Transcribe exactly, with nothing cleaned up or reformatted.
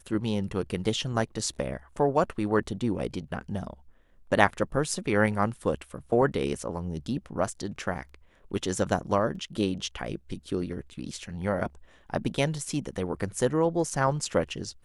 threw me into a condition like despair, for what we were to do I did not know. But after persevering on foot for four days along the deep rusted track, which is of that large gauge type peculiar to Eastern Europe, I began to see that there were considerable sound stretches